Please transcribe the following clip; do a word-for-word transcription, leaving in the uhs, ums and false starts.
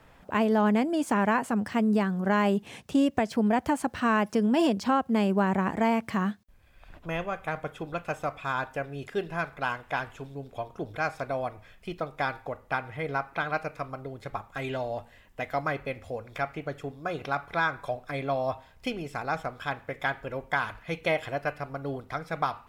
ไอลอว์นั้นมีสาระสำคัญอย่างไรที่ประชุมรัฐสภาจึงไม่เห็นชอบในวาระแรกคะแม้ว่าการประชุมรัฐสภาจะมีขึ้นท่ามกลางการชุมนุมของกลุ่มราษฎรที่ต้องการกดดันให้รับร่างรัฐธรรมนูญฉบับไอลอว์แต่ก็ไม่เป็นผลครับที่ประชุมไม่รับร่างของไอลอว์ที่มีสาระสำคัญเป็นการเปิดโอกาสให้แก้ไขรัฐธรรมนูญทั้งฉบับ